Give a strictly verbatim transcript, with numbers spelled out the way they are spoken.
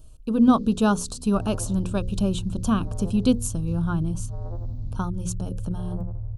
It would not be just to your excellent reputation for tact if you did so, Your Highness, calmly spoke the man.